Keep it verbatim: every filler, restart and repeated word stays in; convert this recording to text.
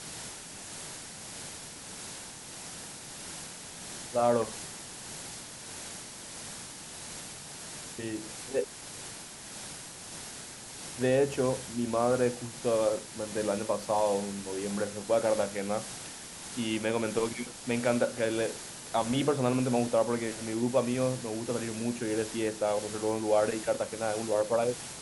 Claro, sí. De, de hecho, mi madre justamente el año pasado, en noviembre, se fue a Cartagena y me comentó que me encanta, que le- a mí personalmente me gustaba porque en mi grupo de amigos nos gusta salir mucho, ir de fiesta, conocer nuevos lugares y Cartagena es un lugar para eso.